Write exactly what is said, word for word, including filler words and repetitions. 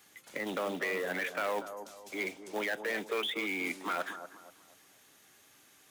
en donde han estado eh, muy atentos y más